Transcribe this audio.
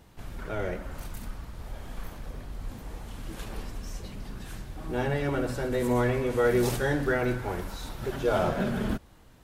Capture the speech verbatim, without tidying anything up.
All right. nine a m on a Sunday morning, you've already earned brownie points. Good job.